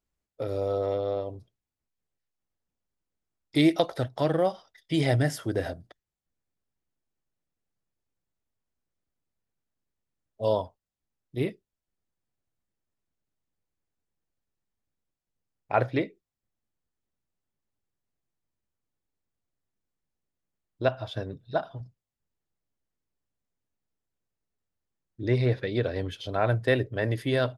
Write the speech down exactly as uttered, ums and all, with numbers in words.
آه... ايه اكتر قارة فيها ماس وذهب؟ اه. ليه؟ عارف ليه؟ لا عشان لا. ليه هي فقيرة؟ هي مش عشان عالم ثالث، مع ان فيها